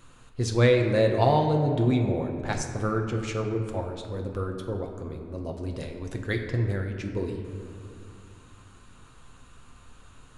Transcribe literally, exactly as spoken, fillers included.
His way led all in the dewy morn past the verge of Sherwood Forest, where the birds were welcoming the lovely day with a great and merry jubilee.